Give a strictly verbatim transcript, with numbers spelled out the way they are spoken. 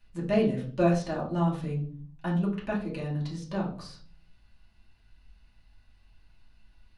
The bailiff burst out laughing and looked back again at his ducks.